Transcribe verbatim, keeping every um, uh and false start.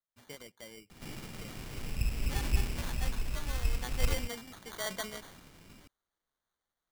serie que hay. Es como una serie en Netflix también.